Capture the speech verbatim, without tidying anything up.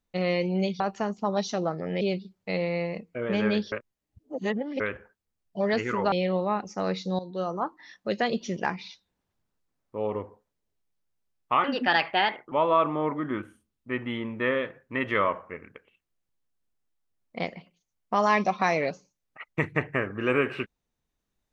E, nehir zaten savaş alanı. Nehir e, Evet, ne evet, nehir evet. dedim ya, Evet. Nehir orası da o. Nehirova Savaşı'nın olduğu alan. O yüzden ikizler. Doğru. Hangi Hangi karakter Valar Morghulis dediğinde ne cevap verilir? Evet. Valar Dohaeris. Bilerek şık